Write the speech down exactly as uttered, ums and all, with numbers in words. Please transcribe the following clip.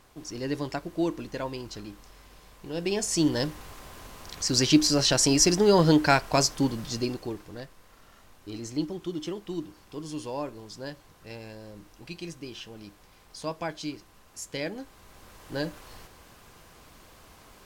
ele ia levantar com o corpo, literalmente, ali. E não é bem assim, né? Se os egípcios achassem isso, eles não iam arrancar quase tudo de dentro do corpo, né? Eles limpam tudo, tiram tudo, todos os órgãos, né? É, o que que eles deixam ali? Só a parte externa, né?